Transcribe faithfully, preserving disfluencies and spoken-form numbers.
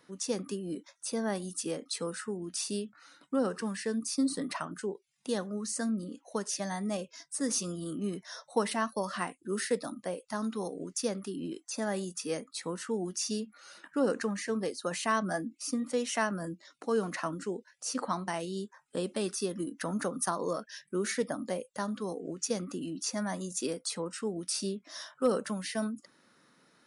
无间地狱，千万亿劫，求出无期。若有众生侵损常住，玷污僧尼，或伽蓝内自行淫欲，或杀或害，如是等辈，当堕无间地狱，千万亿劫，求出无期。若有众生伪作沙门，心非沙门，颇用常住，欺狂白衣，违背戒律，种种造恶，如是等辈，当堕无间地狱，千万亿劫，求出无期。若有众生